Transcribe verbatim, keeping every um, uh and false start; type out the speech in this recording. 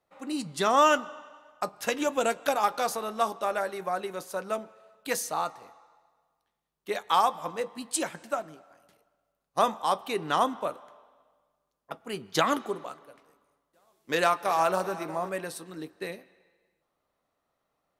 अपनी जान हथेलियों पर रखकर आका सल्लल्लाहु ताला अलैहि वसल्लम के साथ है कि आप हमें पीछे हटता नहीं पाएंगे, हम आपके नाम पर अपनी जान कुर्बान कर देंगे। मेरे आका आला हज़रत इमाम अहले सुन्नत लिखते हैं